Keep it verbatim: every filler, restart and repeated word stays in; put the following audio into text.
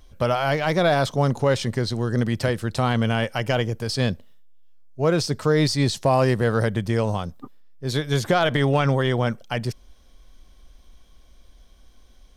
But I, I got to ask one question because we're going to be tight for time, and I, I got to get this in. What is the craziest foul you've ever had to deal on? Is there, there's got to be one where you went, I just...